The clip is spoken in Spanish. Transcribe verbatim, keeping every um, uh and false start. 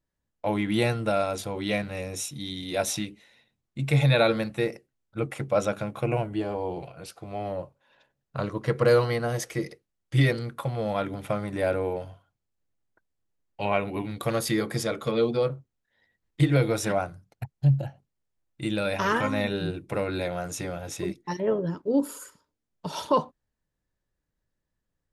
o viviendas o bienes y así. Y que generalmente lo que pasa acá en Colombia o es como algo que predomina es que piden como algún familiar o, o algún conocido que sea el codeudor y luego se van y lo dejan con Ah, el problema encima, con así. la deuda. Uf.